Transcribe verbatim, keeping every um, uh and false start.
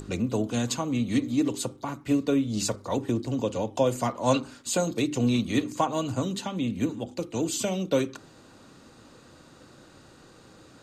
領導嘅參議院以六十八票對二十九票通過咗該法案。相比眾議院，法案響參議院獲得到相對